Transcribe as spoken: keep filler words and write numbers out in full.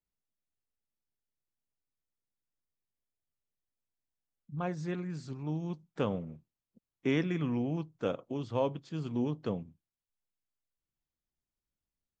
Mas eles lutam. Ele luta, os hobbits lutam.